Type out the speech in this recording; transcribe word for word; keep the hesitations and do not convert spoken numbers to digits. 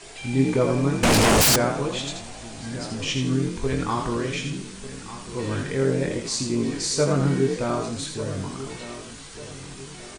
New government was established, its machinery put in operation over an area exceeding seven hundred thousand square miles.